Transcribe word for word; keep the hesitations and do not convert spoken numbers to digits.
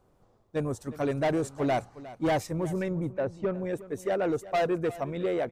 de nuestro calendario escolar y hacemos una invitación muy especial a los padres de familia y a